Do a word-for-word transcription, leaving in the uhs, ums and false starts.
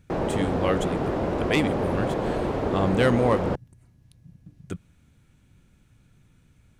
to largely the baby boomers. Um, they're more of the